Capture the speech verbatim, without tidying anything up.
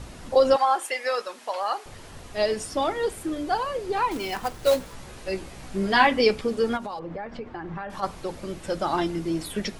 O zaman seviyordum falan. Eee, sonrasında yani hot dog, eee, nerede yapıldığına bağlı. Gerçekten her hot dog'un tadı aynı değil. Sucuk